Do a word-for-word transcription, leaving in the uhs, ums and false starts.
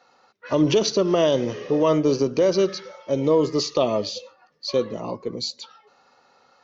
"I'm just a man who wanders the desert and knows the stars," said the alchemist.